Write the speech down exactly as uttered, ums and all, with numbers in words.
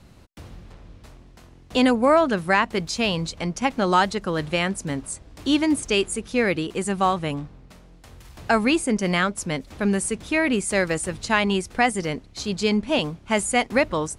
In a world of rapid change and technological advancements, even state security is evolving. A recent announcement from the Security Service of Chinese President Xi Jinping has sent ripples